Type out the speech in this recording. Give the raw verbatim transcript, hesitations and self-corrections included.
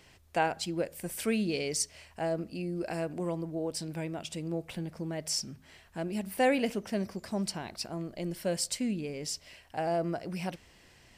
that you worked for three years, um, you uh, were on the wards and very much doing more clinical medicine. Um, you had very little clinical contact on, in the first two years. Um, we had